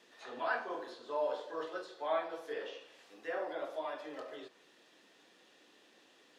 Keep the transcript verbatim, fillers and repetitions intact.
So my focus is always, first let's find the fish, and then we're going to fine tune our presentation.